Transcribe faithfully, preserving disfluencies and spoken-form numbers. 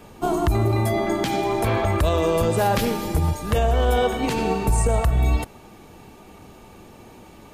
'Cause I do love you so.